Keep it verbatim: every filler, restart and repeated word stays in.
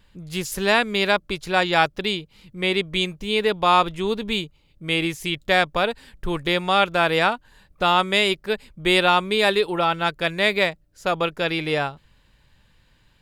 जिसलै मेरा पिछला यात्री मेरी विनतियें दे बावजूद बी मेरी सीटै पर ठुड्डे मारदा रेहा तां में इक बेरामी आह्‌ली उड़ाना कन्नै गै सबर करी लेआ।